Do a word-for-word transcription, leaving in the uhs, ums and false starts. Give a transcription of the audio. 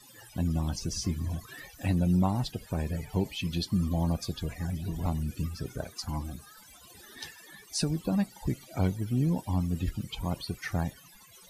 a nicer signal. And the master fader helps you just monitor to how you're running things at that time. So we've done a quick overview on the different types of track